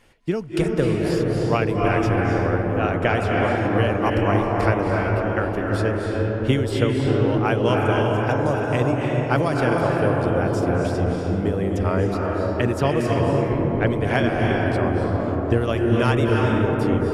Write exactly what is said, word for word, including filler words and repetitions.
You don't get those running backs anymore. Uh, guys who run, ran upright, kind of like Eric Dickerson. He was so cool. I love that. I love any. I've watched N F L films of that Steelers team a million times, and it's almost like, I mean, they had movies on them. They're like not even a real team.